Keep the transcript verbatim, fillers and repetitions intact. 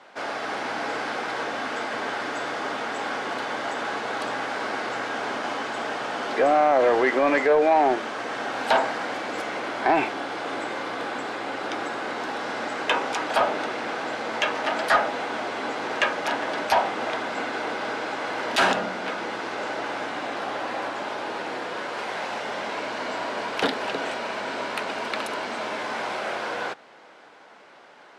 God, are we going to go on? Hey.